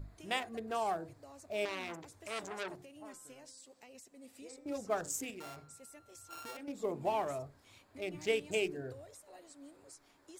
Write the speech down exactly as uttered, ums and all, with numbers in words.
Matt Menard, and Angela Daniel Garcia, Sammy Guevara, and Jake Hager